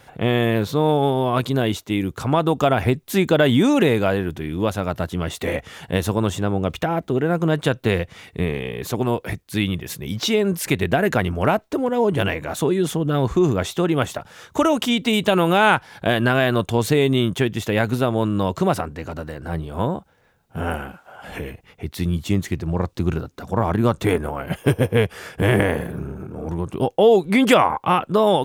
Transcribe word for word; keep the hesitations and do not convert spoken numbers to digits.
えー、そう商いしているかまどからへっついから幽霊が出るという噂が立ちまして、えー、そこの品物がピタッと売れなくなっちゃって、えー、そこのへっついにですねいちえんつけて誰かにもらってもらおうじゃないか、そういう相談を夫婦がしておりました。これを聞いていたのが、えー、長屋の都政人ちょいとしたヤクザモンの熊さんって方で、何を、うんへっついにいちえんつけてもらってくれだった。これありがてえなおい。えー、ありがてえ。あ、お銀ちゃん。あ、どうも。